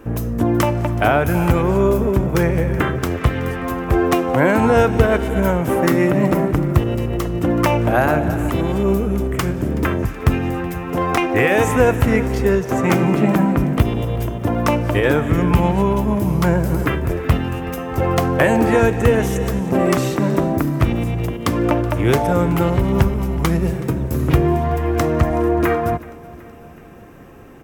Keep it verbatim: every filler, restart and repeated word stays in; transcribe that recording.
out of nowhere, when the background fading out of focus, yes, the picture's changing every moment, and your destination you don't know.